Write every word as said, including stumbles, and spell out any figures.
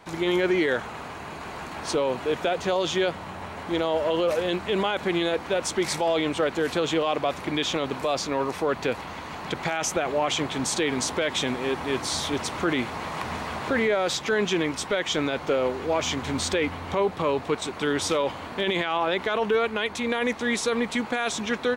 beginning of the year. So if that tells you, you know, a little, in, in my opinion, that, that speaks volumes right there. It tells you a lot about the condition of the bus. In order for it to, to pass that Washington State inspection, it, it's, it's pretty, pretty uh, stringent inspection that the Washington State P O P O puts it through. So anyhow, I think that'll do it. nineteen ninety-three seventy-two passenger, thirty